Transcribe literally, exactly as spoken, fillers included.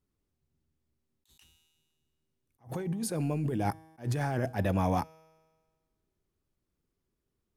Akwai Dutsen Mambila a Jihar Adamawa.